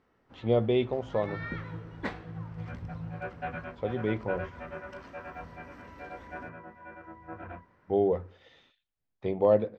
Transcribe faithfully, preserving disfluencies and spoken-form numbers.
Tinha bacon só, né? Só de bacon, acho. Boa. Tem borda.